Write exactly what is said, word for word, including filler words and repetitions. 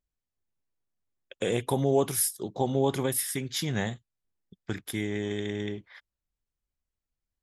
é como o outro, como o outro vai se sentir, né? Porque